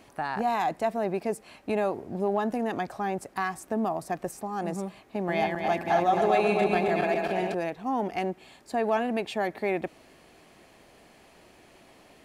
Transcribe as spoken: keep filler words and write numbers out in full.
that. Yeah, definitely, because you know the one thing that my clients ask the most at the salon mm-hmm. is, "Hey Maria, yeah, like I love the way you do my hair, but I can't do it at home." And so I wanted to make sure I created a